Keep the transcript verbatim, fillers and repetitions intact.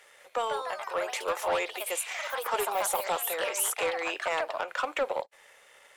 boat I'm going to avoid because putting myself out there is scary and uncomfortable.